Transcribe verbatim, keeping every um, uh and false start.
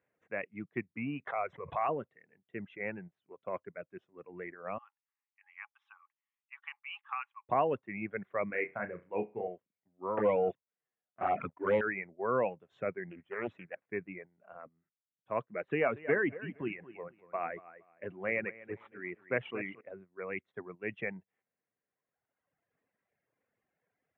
that you could be cosmopolitan. And Tim Shannon will talk about this a little later on in the episode. You can be cosmopolitan even from a kind of local, rural, uh, agrarian world of southern New Jersey that Fithian um, talked about. So yeah, I was very deeply influenced by Atlantic history, especially as it relates to religion.